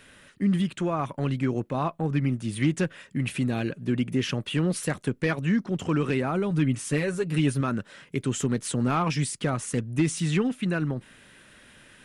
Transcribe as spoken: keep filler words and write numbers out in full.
Une victoire en Ligue Europa en deux mille dix-huit, une finale de Ligue des Champions, certes perdue contre le Real en deux mille seize. Griezmann est au sommet de son art jusqu'à cette décision finalement.